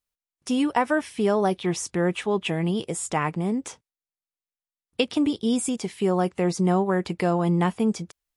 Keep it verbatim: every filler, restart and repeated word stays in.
Do you ever feel like your spiritual journey is stagnant? It can be easy to feel like there's nowhere to go and nothing to do.